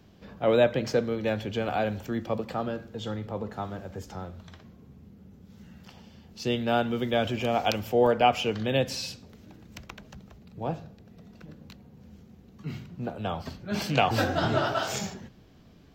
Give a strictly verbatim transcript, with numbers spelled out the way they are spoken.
All right, with that being said, moving down to agenda item three, public comment. Is there any public comment at this time? Seeing none, moving down to agenda item four, adoption of minutes. What? No, no, no.